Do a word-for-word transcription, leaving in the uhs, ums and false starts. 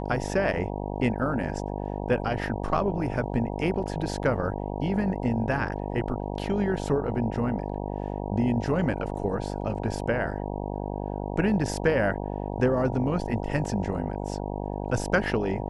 I say, in earnest, that I should probably have been able to discover, even in that, a peculiar sort of enjoyment, the enjoyment, of course, of despair. But in despair, there are the most intense enjoyments, especially